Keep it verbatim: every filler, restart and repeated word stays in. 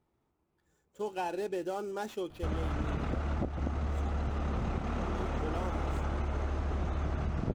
تو غره بدان مشو که میمونی